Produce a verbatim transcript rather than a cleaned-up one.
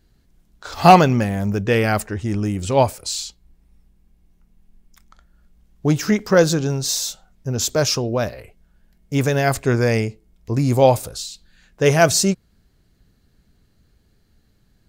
common man the day after he leaves office. We treat presidents in a special way, even after they leave office. They have secrets.